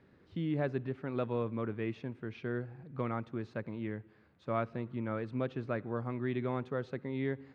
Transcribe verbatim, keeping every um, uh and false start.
he has a different level of motivation for sure going on to his second year. So I think, you know, as much as like we're hungry to go on to our second year,